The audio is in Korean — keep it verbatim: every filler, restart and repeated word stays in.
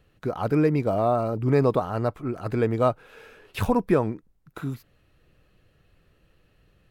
그 아들내미가 눈에 넣어도 안 아플 아들내미가 혈우병 그